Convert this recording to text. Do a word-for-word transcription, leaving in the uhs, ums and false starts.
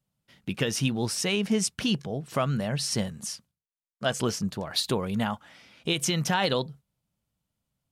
because he will save his people from their sins. Let's listen to our story. Now, it's entitled,